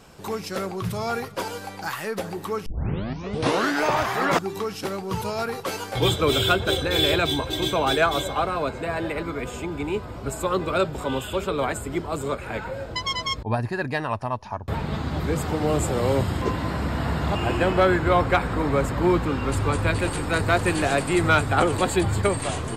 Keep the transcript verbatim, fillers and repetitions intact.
كشري ابو طارق احب كشري احب كشري ابو طارق. بص لو دخلت هتلاقي العلب محطوطه وعليها اسعارها، وهتلاقي اقل علبه ب عشرين جنيه، بس هو عنده علب ب خمستاشر لو عايز تجيب اصغر حاجه. وبعد كده رجعنا على طلعت حرب. ديسكو مصر اهو. قدام بقى بيبيعوا كحك وبسكوت، والبسكوتات بتاعت اللي قديمه، تعالوا نخش نشوفها.